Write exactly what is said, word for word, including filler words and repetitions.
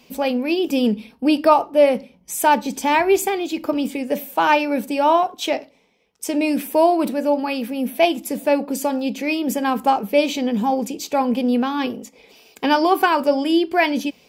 flame reading, we got the Sagittarius energy coming through, the fire of the archer, to move forward with unwavering faith, to focus on your dreams and have that vision and hold it strong in your mind. And I love how the Libra energy,